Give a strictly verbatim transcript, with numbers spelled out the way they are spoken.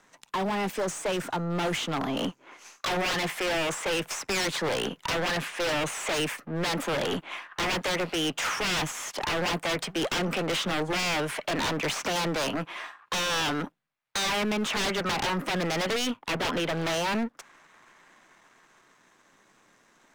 I want to feel safe emotionally. I want to feel safe spiritually. I want to feel safe mentally. I want there to be trust. I want there to be unconditional love and understanding. Um, I am in charge of my own femininity. I don't need a man